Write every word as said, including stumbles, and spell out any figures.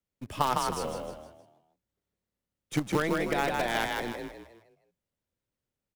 impossible to bring the guy back and, and